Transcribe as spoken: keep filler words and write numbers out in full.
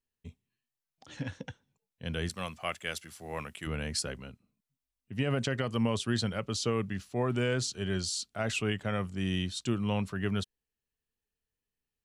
And uh, he's been on the podcast before on a Q and A segment. If you haven't checked out the most recent episode before this, it is actually kind of the student loan forgiveness